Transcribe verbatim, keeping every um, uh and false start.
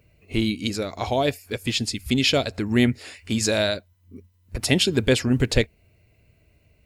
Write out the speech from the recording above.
He is a, a high efficiency finisher at the rim. He's a, potentially the best rim protector